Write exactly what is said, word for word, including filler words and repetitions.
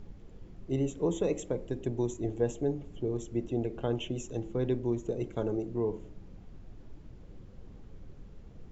It is also expected to boost investment flows between the countries and further boost their economic growth.